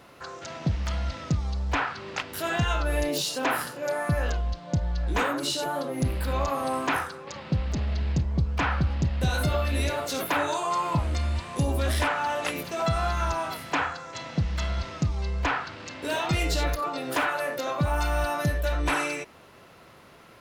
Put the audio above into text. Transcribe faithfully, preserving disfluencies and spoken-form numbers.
חייב להשתחרר, לא נשאר לי כוח. תעזור לי להיות שפוי ובכלל לפתוח, להאמין שהכל ממך לטובה.